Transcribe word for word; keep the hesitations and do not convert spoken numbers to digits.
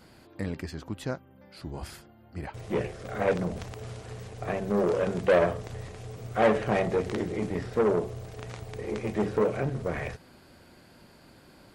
en el que se escucha su voz. Mira. Yes, I know. I know, and uh, I find that it, it is so, it is so unwise.